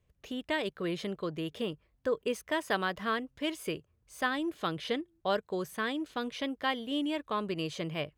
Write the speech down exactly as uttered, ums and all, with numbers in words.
Theta equation को देखें तो इसका समाधान फिर से साइन फ़ंक्शन और कोसाइन फ़ंक्शन का लीनियर कॉम्बिनेशन है।